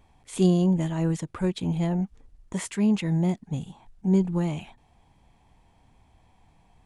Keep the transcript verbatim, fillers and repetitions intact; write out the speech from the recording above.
Seeing that I was approaching him, the stranger met me midway.